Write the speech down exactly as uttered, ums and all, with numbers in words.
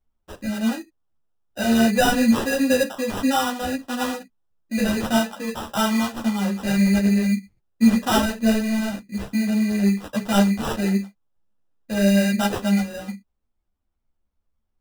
Hı-hı. Ee, yani müşterinin de tepkini almayı falan biraz takdir almazsam harcayalım, ne bileyim, müzik aletlerine üstünden böyle o tarz bir şey ee, başlamıyor.